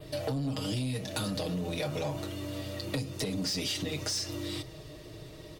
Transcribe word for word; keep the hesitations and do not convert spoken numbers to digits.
und red an der neuen Block. Es denkt sich nix.